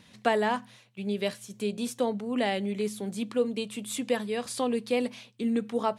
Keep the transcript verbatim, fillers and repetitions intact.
Pas là, l'université d'Istanbul a annulé son diplôme d'études supérieures sans lequel il ne pourra